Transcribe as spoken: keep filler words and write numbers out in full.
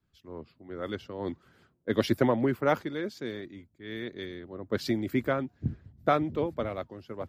Los humedales son ecosistemas muy frágiles eh, y que, eh, bueno, pues significan tanto para la conservación